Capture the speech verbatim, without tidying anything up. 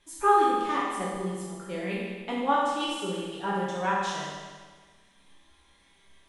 "It's probably the cat," said Policeman Cleary, and walked hastily the other direction.